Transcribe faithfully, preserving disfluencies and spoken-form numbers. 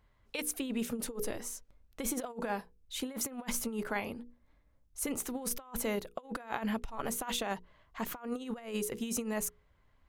It's Phoebe from Tortoise. This is Olga. She lives in western Ukraine. Since the war started, Olga and her partner Sasha have found new ways of using their